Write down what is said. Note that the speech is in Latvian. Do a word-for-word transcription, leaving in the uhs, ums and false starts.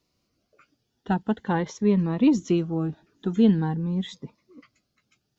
Tāpat kā es vienmēr izdzīvoju, tu vienmēr mirsti.